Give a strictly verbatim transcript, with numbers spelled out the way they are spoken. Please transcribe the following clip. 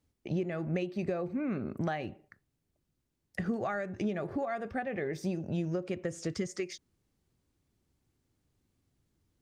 you know, make you go, hmm, like, who are, you know, who are the predators? You, you look at the statistics